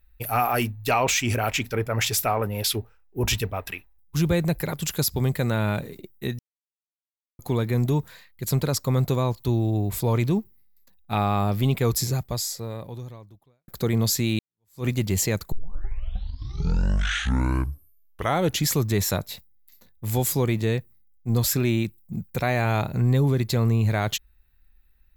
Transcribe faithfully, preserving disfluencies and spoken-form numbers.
a aj ďalší hráči, ktorí tam ešte stále nie sú, určite patrí. Už iba jedna krátučka spomienka na legendu. Keď som teraz komentoval tú Floridu a vynikajúci zápas odohral Dukle, ktorý nosí v Floride desiatku. Práve číslo desať vo Floride nosili traja neuveriteľní hráči.